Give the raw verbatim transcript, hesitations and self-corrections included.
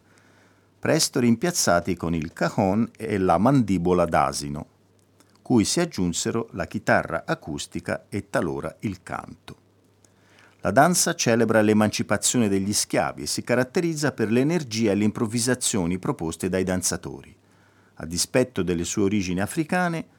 presto rimpiazzati con il cajon e la mandibola d'asino, cui si aggiunsero la chitarra acustica e talora il canto. La danza celebra l'emancipazione degli schiavi e si caratterizza per l'energia e le improvvisazioni proposte dai danzatori. A dispetto delle sue origini africane,